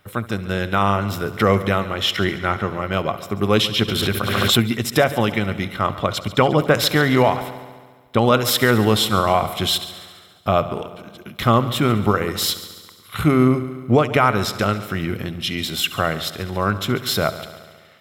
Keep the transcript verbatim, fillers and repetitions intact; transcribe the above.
different than the nons that drove down my street and knocked over my mailbox. The relationship is different. So it's definitely going to be complex, but don't let that scare you off. Don't let it scare the listener off. Just uh, come to embrace who, what God has done for you in Jesus Christ and learn to accept